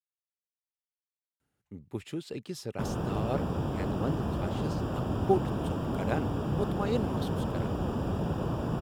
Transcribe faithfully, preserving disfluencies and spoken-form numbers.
بہٕ چھس أکس رسدار ہٮ۪نہٕ منٛد خاشس اکھ بوٚڑ ژوٚپ کڑان مطمعین محسوس کران۔